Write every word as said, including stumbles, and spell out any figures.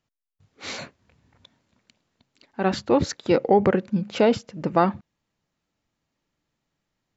ростовские оборотни часть два